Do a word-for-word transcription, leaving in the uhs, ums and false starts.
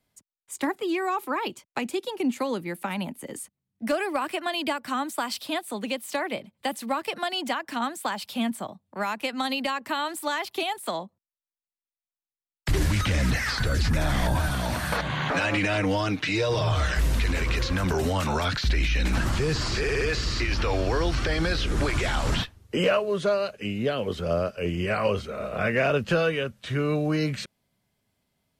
Start the year off right by taking control of your finances. Go to rocketmoney.com slash cancel to get started. That's rocketmoney.com slash cancel. rocketmoney.com slash cancel. The weekend starts now. ninety-nine point one P L R, Connecticut's number one rock station. This, this is the world-famous Wig Out. Yowza, yowza, yowza. I gotta tell you, two weeks